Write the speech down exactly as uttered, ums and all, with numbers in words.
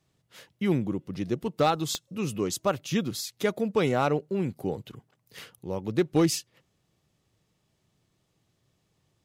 e um grupo de deputados dos dois partidos que acompanharam o encontro. Logo depois,